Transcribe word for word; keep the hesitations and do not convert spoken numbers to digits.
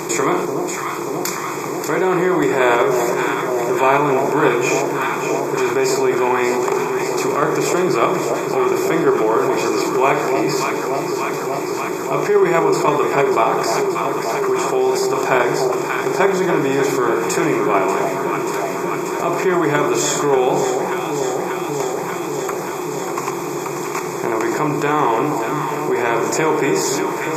instrument. Right down here we have the violin bridge, which is basically going to arc the strings up over the fingerboard, which is this black piece. Up here we have what's called the peg box, which holds the pegs. The pegs are going to be used for tuning the violin. Up here we have the scroll. And if we come down, we have the tailpiece.